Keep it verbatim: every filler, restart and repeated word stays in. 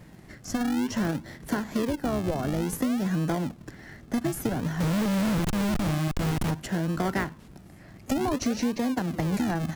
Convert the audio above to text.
商場發起呢個和利聲嘅行動，大批市民響應唱歌㗎。警務處處長鄧炳強